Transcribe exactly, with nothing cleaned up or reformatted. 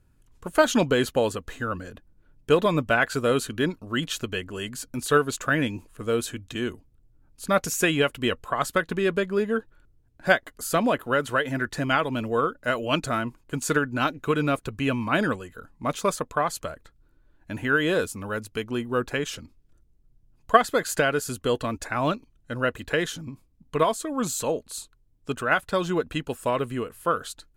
Professional baseball is a pyramid, built on the backs of those who didn't reach the big leagues and serve as training for those who do. It's not to say you have to be a prospect to be a big leaguer. Heck, some like Reds right-hander Tim Adelman were, at one time, considered not good enough to be a minor leaguer, much less a prospect. And here he is in the Reds' big league rotation. Prospect status is built on talent and reputation, but also results. The draft tells you what people thought of you at first,